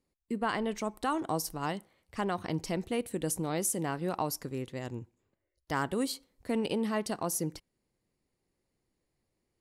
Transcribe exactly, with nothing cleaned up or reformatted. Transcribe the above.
Über eine Dropdown-Auswahl kann auch ein Template für das neue Szenario ausgewählt werden. Dadurch können Inhalte aus dem